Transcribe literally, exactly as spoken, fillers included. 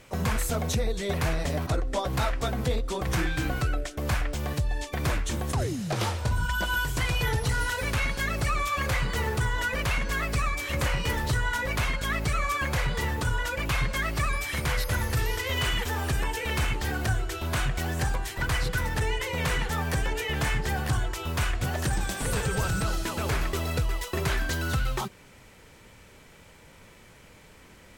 सब झेले हैं हर पौधा बनने को ट्री। One, two, three.